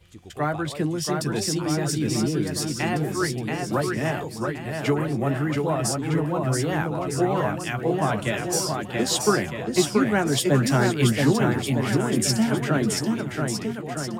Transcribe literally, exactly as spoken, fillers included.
Subscribers can listen to the C B S News ad-free right now. Right now. Join Wondery Plus in your Wondery app or on Apple Podcasts. This spring, if you'd rather spend time enjoying enjoying instead of trying to